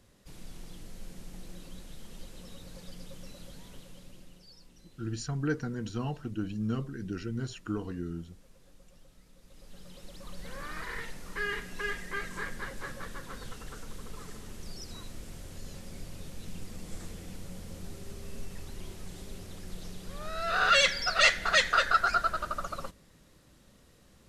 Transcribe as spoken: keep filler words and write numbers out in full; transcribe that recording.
lui semblait un exemple de vie noble et de jeunesse glorieuse.